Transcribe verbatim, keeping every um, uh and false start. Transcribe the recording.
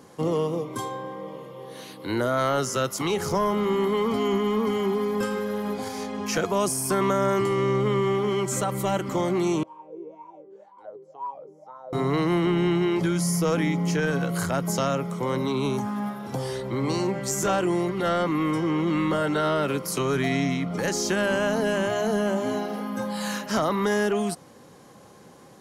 ازت میخوام که واسه من سفر کنی، دوست داری که خطر کنی. میگذرونم من هر طوری بشه همه روز